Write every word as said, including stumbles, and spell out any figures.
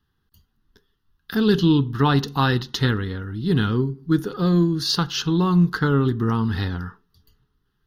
A little bright-eyed terrier, you know, with oh, such long curly brown hair.